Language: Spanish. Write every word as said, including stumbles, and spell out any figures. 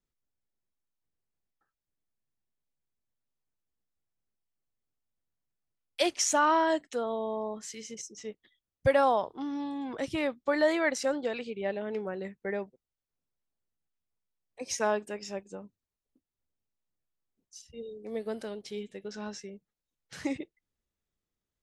Exacto, sí, sí, sí, sí. Pero mm, es que por la diversión yo elegiría a los animales, pero exacto, exacto. Sí, que me cuentan un chiste, cosas así.